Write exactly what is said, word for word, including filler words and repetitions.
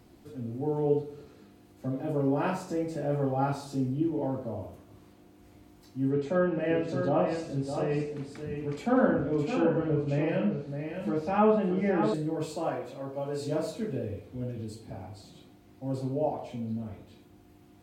in the world. From everlasting to everlasting, you are God. You return man return to dust, man and, to say, and say, Return, O children of man, man, for a thousand for years thousand in your sight are but as yesterday when it is past, or as a watch in the night.